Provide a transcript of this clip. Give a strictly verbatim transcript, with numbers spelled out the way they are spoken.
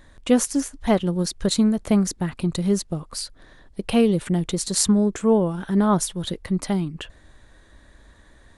Just as the peddler was putting the things back into his box, the Caliph noticed a small drawer and asked what it contained.